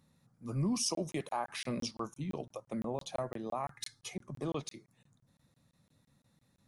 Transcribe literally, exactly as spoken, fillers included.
The new Soviet actions revealed that the military lacked capability.